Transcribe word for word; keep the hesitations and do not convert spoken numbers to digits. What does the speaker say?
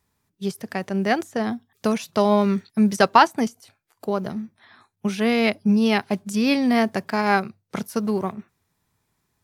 Есть такая тенденция, то, что безопасность кода уже не отдельная такая процедура.